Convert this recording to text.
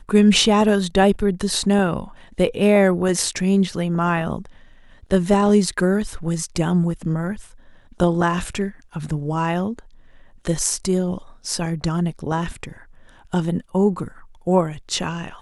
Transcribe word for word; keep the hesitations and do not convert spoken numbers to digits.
Grim shadows diapered the snow. The air was strangely mild. The valley's girth was dumb with mirth, the laughter of the wild, the still, sardonic laughter of an ogre or a child.